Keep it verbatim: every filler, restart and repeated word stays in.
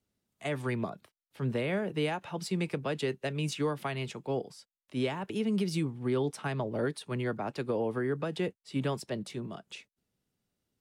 every month. From there, the app helps you make a budget that meets your financial goals. The app even gives you real-time alerts when you're about to go over your budget so you don't spend too much.